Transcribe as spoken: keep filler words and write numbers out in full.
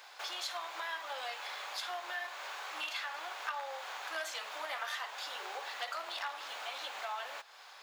พี่ชอบมากเลยชอบมากมีทั้งเอาเกลือสีชมพูเนี่ยมาขัดผิวแล้วก็มีเอาหินเนี่ยหินร้อน